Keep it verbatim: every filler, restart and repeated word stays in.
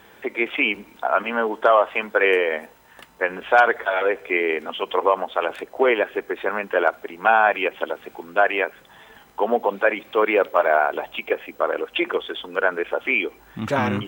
Es que sí, a mí me gustaba siempre pensar cada vez que nosotros vamos a las escuelas, especialmente a las primarias, a las secundarias, cómo contar historia para las chicas y para los chicos es un gran desafío. Claro. Y